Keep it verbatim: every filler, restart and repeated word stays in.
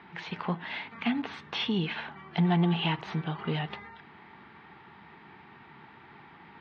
Mexiko ganz tief in meinem Herzen berührt.